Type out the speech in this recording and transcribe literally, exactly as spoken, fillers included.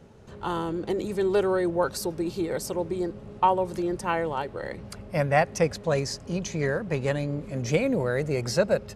Um, and even literary works will be here, so it'll be in, all over the entire library. And that takes place each year, beginning in January. The exhibit